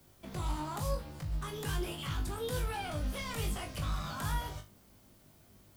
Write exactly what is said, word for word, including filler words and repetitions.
Ball, I'm running out on the road. There is a car.